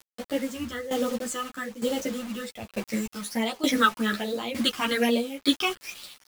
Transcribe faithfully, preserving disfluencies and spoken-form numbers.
कर दीजिएगा, ज़्यादा ज़्यादा लोगों को शेयर कर दीजिएगा। चलिए वीडियो स्टार्ट करते हैं। तो सारा कुछ हम आपको यहाँ पर लाइव दिखाने वाले हैं, ठीक है।